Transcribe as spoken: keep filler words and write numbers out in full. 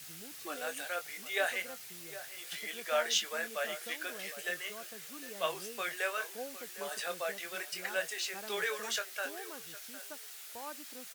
मला जरा भीती आहे. व्हील गार्ड शिवाय बाईक विकत घेतल्याने पाऊस पडल्यावर माझ्या पाठीवर चिखलाचे शिंतोडे उडू शकतात.